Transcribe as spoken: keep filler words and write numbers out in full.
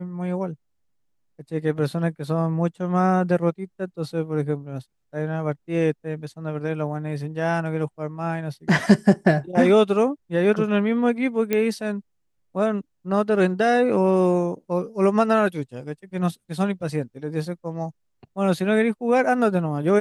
muy igual. ¿Cachai? Que hay personas que son mucho más derrotistas, entonces, por ejemplo, no sé, está en una partida y está empezando a perder, los buenos dicen, ya no quiero jugar más y no sé qué. Y hay otro, y hay otro en el mismo equipo que dicen, bueno, no te rendáis o, o, o los mandan a la chucha, ¿cachai? Que, no, que son impacientes. Les dicen como, bueno, si no queréis jugar, ándate nomás, yo voy